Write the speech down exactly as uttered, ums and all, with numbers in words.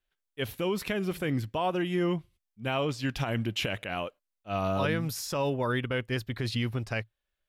if those kinds of things bother you, now's your time to check out. Um, I am so worried about this because you've been te-